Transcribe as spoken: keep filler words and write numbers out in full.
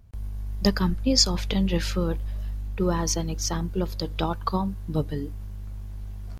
The company is often referred to as an example of the dot-com bubble.